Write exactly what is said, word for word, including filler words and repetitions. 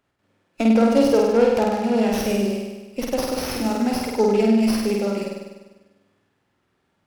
Entonces dobló el tamaño de la serie, estas cosas enormes que cubrían mi escritorio.